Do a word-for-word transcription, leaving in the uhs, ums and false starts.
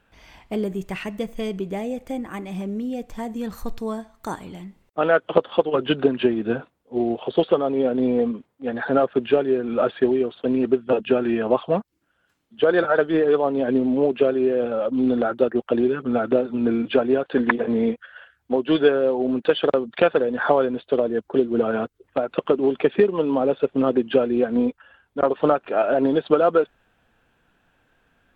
الذي تحدث بداية عن أهمية هذه الخطوة قائلا: أنا أعتقد خطوة جدا جيدة، وخصوصا أن يعني يعني احنا في الجالية الآسيوية والصينية بالذات جالية ضخمة. الجالية العربية أيضا يعني مو جالية من الأعداد القليلة، من الأعداد من الجاليات اللي يعني موجودة ومنتشرة بكثرة يعني حوالين استراليا بكل الولايات. فأعتقد والكثير من مع الأسف من هذه الجالية يعني نعرف هناك يعني نسبة لا بأس